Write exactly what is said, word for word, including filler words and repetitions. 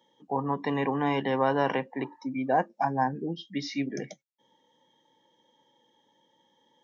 o no tener una elevada reflectividad a la luz visible.